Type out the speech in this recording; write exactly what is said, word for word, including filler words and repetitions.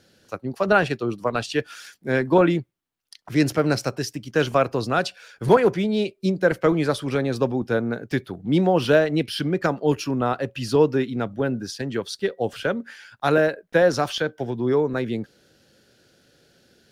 w ostatnim kwadransie to już dwanaście goli. Więc pewne statystyki też warto znać. W mojej opinii Inter w pełni zasłużenie zdobył ten tytuł. Mimo że nie przymykam oczu na epizody i na błędy sędziowskie, owszem, ale te zawsze powodują największe